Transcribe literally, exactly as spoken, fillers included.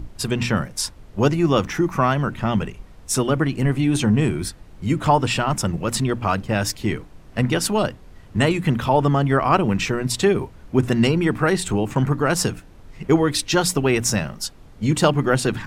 of insurance. Whether you love true crime or comedy, celebrity interviews or news, you call the shots on what's in your podcast queue. And guess what? Now you can call them on your auto insurance too with the Name Your Price tool from Progressive. It works just the way it sounds. You tell Progressive